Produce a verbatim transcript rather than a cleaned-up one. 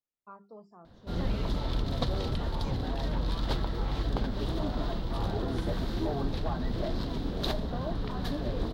花多少天？